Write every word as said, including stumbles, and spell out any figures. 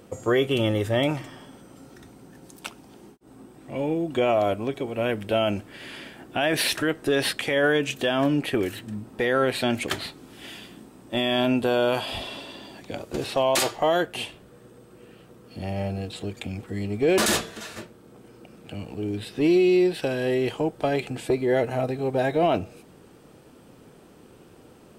breaking anything. Oh God, look at what I've done. I've stripped this carriage down to its bare essentials. And uh, I got this all apart. And it's looking pretty good. Don't lose these. I hope I can figure out how they go back on.